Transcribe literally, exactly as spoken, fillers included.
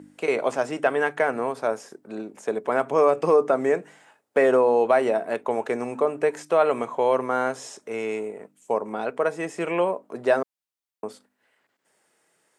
Que, o sea, sí, también acá, ¿no? O sea, se, se le pone apodo a todo también, pero vaya, eh, como que en un contexto a lo mejor más eh, formal, por así decirlo, ya no.